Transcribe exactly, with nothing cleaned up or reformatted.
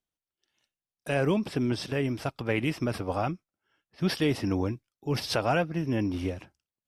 Arum temmeslayem taqbaylit ma tebɣam, tutlayt-nwen, ur tetteɣ ara abrid n nnger.